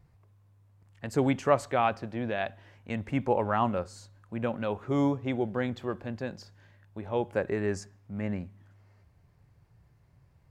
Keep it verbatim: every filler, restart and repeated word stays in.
And so we trust God to do that in people around us. We don't know who He will bring to repentance. We hope that it is many.